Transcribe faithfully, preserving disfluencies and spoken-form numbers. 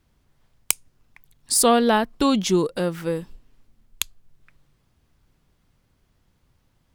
Sɔ la to dzo eve.